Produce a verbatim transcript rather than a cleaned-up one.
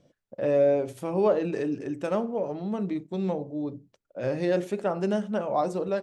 آه، فهو ال- ال- التنوع عموما بيكون موجود. آه، هي الفكرة عندنا احنا، وعايز اقول لك